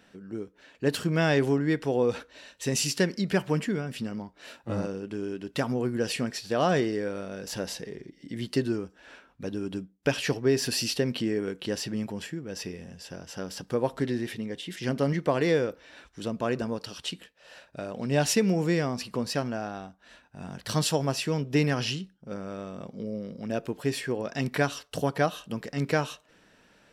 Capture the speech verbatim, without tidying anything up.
Le, l'être humain a évolué pour... Euh, c'est un système hyper pointu, hein, finalement, mmh. euh, de, de thermorégulation, et cetera. Et euh, ça, c'est éviter de, bah, de, de perturber ce système qui est, qui est assez bien conçu. Bah, c'est, ça, ça, ça peut avoir que des effets négatifs. J'ai entendu parler, euh, vous en parlez dans votre article, euh, on est assez mauvais en ce qui concerne la, la transformation d'énergie. Euh, on, on est à peu près sur un quart, trois quarts. Donc un quart...